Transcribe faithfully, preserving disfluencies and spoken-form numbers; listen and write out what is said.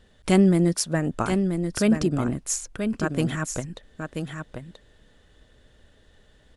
Ten minutes went by. Ten minutes. Twenty minutes. Twenty. Nothing happened. Nothing happened.